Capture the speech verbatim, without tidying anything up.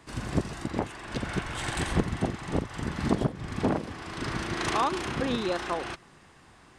Он приехал.